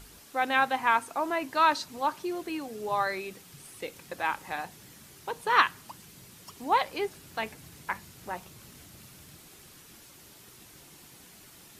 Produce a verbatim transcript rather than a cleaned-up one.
Run out of the house. Oh my gosh, Lockie will be worried sick about her. What's that? What is, like, uh, like...